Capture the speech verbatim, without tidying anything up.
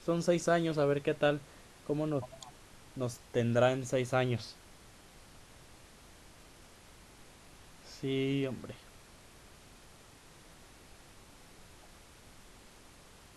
Son seis años, a ver qué tal, cómo nos, nos tendrá en seis años. Sí, hombre.